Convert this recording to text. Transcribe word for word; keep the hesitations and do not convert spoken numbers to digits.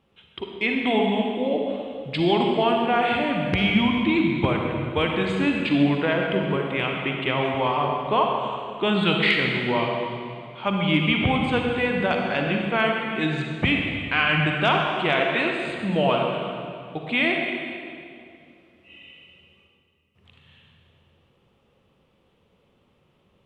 तो इन दोनों को जोड़ कौन रहा है, B U T but, but से जोड़ रहा है, तो बट यहाँ पे क्या हुआ आपका कंजंक्शन हुआ। हम ये भी बोल सकते हैं the elephant is big and the cat is small. Okay,